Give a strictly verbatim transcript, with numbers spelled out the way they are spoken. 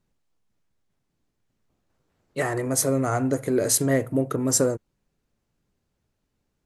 يعني مثلا عندك الأسماك ممكن مثلا.